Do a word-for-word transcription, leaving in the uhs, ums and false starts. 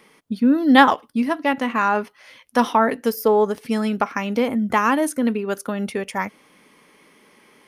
You know, you have got to have the heart, the soul, the feeling behind it, and that is gonna be what's going to attract